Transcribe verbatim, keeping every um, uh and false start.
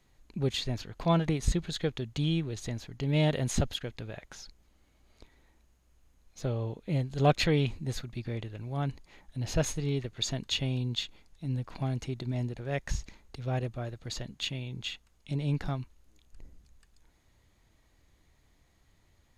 which stands for quantity, superscript of D, which stands for demand, and subscript of X. So in the luxury, this would be greater than one. A necessity, the percent change in the quantity demanded of X divided by the percent change in income.